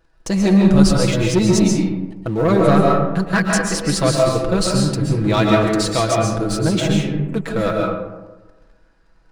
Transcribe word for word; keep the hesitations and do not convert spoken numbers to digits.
To him, impersonation is easy, and moreover, an act is precisely the person to whom the idea of disguise and impersonation would occur.